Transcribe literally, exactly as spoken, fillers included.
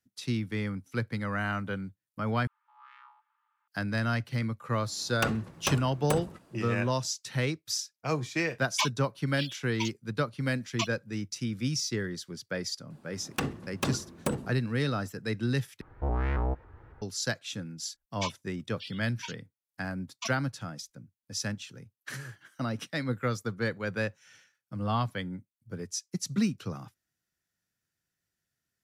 T V and flipping around, and my wife. And then I came across um, Chernobyl, yeah. The Lost Tapes. Oh, shit. That's the documentary, the documentary that the T V series was based on, basically. They just, I didn't realize that they'd lifted all sections of the documentary and dramatized them, essentially. And I came across the bit where they're, I'm laughing, but it's it's bleak laugh.